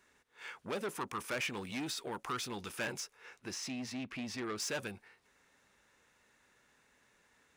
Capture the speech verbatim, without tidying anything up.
Whether for professional use or personal defense, the C Z P zero seven